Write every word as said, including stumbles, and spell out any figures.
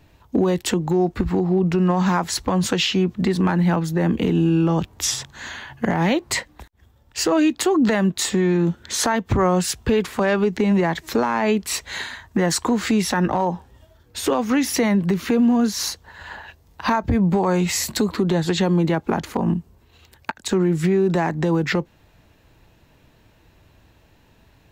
where to go, people who do not have sponsorship. This man helps them a lot, right? So he took them to Cyprus, paid for everything, their flights, their school fees and all. So of recent, the famous Happy Boys took to their social media platform to reveal that they were dropped